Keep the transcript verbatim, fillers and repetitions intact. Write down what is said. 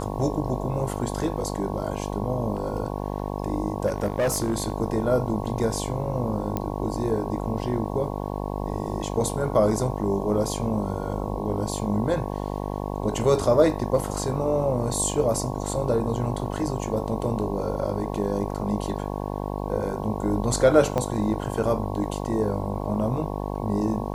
beaucoup beaucoup moins frustré parce que bah, justement euh, t'as, t'as pas ce, ce côté-là d'obligation euh, de poser euh, des congés ou quoi. Et je pense même par exemple aux relations, euh, aux relations humaines. Quand tu vas au travail, t'es pas forcément sûr à cent pour cent d'aller dans une entreprise où tu vas t'entendre avec, avec ton équipe. Euh, donc euh, dans ce cas-là, je pense qu'il est préférable de quitter en, en amont. Mais